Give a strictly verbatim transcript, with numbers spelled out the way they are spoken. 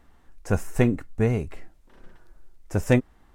to think big, to think